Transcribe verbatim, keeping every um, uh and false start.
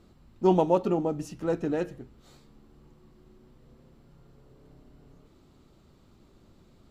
Não, uma moto não, uma bicicleta elétrica.